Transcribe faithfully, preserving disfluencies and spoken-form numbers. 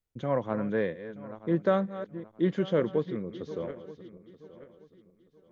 신청하러 가는데 일단 일 초 차이로 버스를 놓쳤어.